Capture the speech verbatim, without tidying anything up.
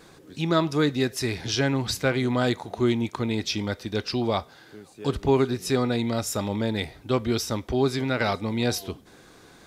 Imam dvoje djece, ženu, stariju majku koju niko neće imati da čuva. Od porodice ona ima samo mene. Dobio sam poziv na radnom mjestu.